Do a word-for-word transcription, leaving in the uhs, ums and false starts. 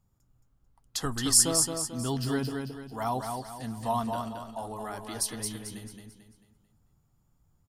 Teresa, Teresa Mildred, Mildred, Ralph, Ralph, and Vonda all arrived yesterday evening.